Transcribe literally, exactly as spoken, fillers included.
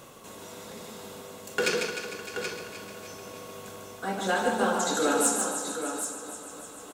I plan the path to grasp.